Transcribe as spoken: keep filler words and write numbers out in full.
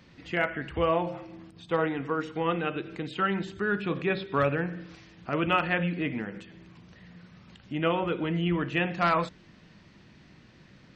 Chapter twelve, starting in verse one. Now that concerning spiritual gifts, brethren, I would not have you ignorant. You know that when ye were Gentiles,